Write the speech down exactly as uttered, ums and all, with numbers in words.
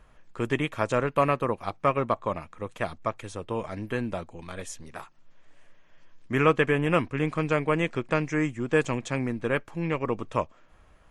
그들이 가자를 떠나도록 압박을 받거나 그렇게 압박해서도 안 된다고 말했습니다. 밀러 대변인은 블링컨 장관이 극단주의 유대 정착민들의 폭력으로부터